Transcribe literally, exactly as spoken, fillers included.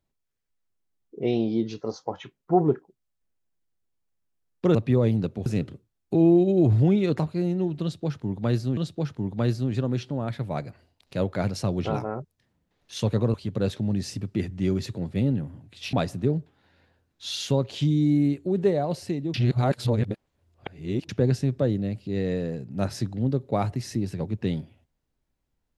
em ir de transporte público. Por exemplo, pior ainda, por exemplo, o ruim, eu tava querendo ir no transporte público, mas no transporte público, mas no- geralmente não acha vaga, que é o carro da saúde lá. Aham. Só que agora aqui parece que o município perdeu esse convênio, que tinha mais, entendeu? Só que o ideal seria o que só a gente pega sempre pra ir, né? Que é na segunda, quarta e sexta, que é o que tem.